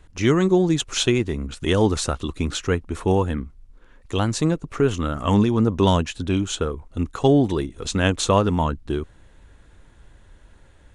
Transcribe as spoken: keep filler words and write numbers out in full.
During all these proceedings the elder sat looking straight before him, glancing at the prisoner only when obliged to do so, and coldly as an outsider might do.